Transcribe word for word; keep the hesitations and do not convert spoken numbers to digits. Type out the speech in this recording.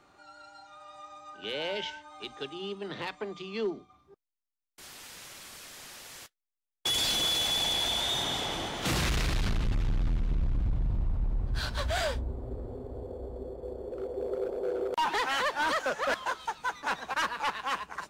Yes, it could even happen to you.